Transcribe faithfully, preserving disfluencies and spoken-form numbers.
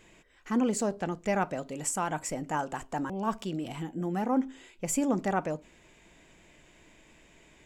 Hän oli soittanut terapeutille saadakseen tältä tämän lakimiehen numeron, ja silloin terapeutti